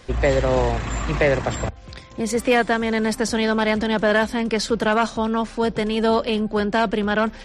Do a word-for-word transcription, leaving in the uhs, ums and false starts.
y Pedro, y Pedro Pascual. Insistía también en este sonido María Antonia Pedraza en que su trabajo no fue tenido en cuenta. Primaron